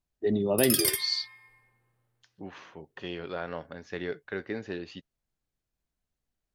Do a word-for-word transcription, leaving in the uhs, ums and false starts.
The New Avengers. Uf, ok, o sea, no, en serio, creo que en serio sí